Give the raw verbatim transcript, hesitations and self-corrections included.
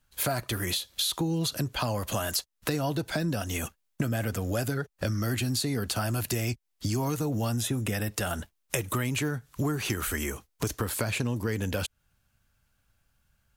Factories, schools, and power plants, they all depend on you. No matter the weather, emergency, or time of day, you're the ones who get it done. At Grainger, we're here for you with professional-grade industrial